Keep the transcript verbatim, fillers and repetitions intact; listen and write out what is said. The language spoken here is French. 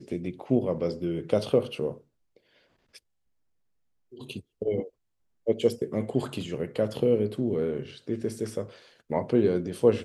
C'était des cours à base de quatre heures, tu vois. Cours qui- euh, ouais, tu vois, c'était un cours qui durait quatre heures et tout. Ouais, je détestais ça. Je me rappelle, il y a des fois, je